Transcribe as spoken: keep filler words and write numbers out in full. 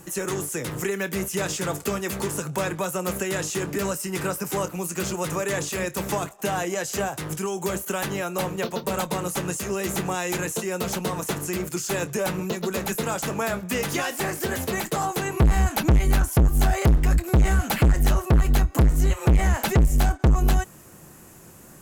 Эти русы, время бить ящеров. Кто не в курсах, борьба за настоящее. Бело-синий-красный флаг, музыка животворящая. Это факт, а я ща в другой стране. Но мне по барабану, со мной сила и зима. И Россия, наша мама, сердце и в душе Дэн, мне гулять не страшно, мэм. Ведь я здесь респектовый мэн. Меня солнце я как мен. Ходил в майке по зиме. Ведь стату, но...